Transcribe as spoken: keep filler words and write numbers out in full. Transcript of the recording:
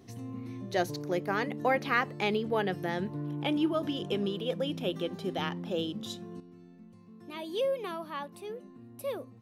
Just click on or tap any one of them, and you will be immediately taken to that page. Now you know how to, too.